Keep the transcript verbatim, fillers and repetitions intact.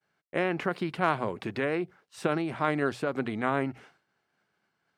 And Truckee, Tahoe, today, sunny, high near seventy-nine.